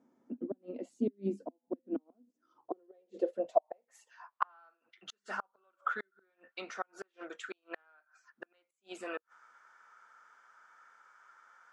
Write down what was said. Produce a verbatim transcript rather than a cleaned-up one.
running a series of webinars on a range of different topics, um, just to help a lot of crew who are in transition between uh, the mid-season and